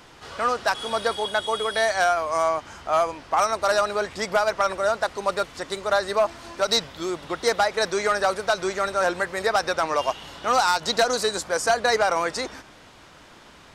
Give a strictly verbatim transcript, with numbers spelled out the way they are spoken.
तेणु ताकू कोटना कोट गोटे पालन कर ठीक भाव पालन कर चेकिंग करी गोटे बाइक दुई जन जाऊँ दुई जन हेलमेट पिंधे बाध्यतामूलक तेणु आज स्पेशल ड्राइव आरंभ होती